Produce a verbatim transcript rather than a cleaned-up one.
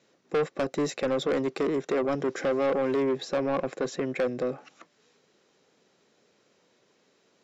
Both parties can also indicate if they want to travel only with someone of the same gender.